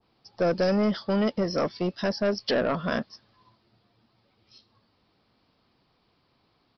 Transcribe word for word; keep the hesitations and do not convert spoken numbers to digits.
دادن خون اضافی پس از جراحت.